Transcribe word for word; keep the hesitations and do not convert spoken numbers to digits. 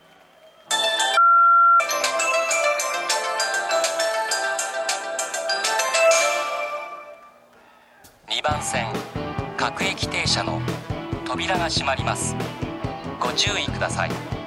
にばん線各駅停車の扉が閉まります。ご注意ください。